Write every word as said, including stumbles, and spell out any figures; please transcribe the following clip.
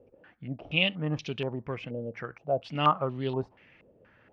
You can't minister to every person in the church. That's not a realistic.